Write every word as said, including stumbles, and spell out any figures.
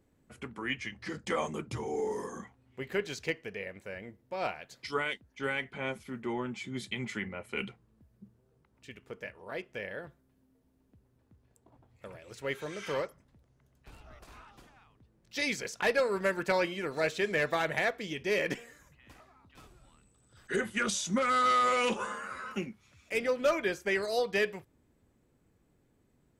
Have to breach and kick down the door. We could just kick the damn thing, but... Drag, drag path through door and choose entry method. I want you to put that right there. Alright, let's wait for him to throw it. Jesus, I don't remember telling you to rush in there, but I'm happy you did. If you smell... And you'll notice they are all dead before...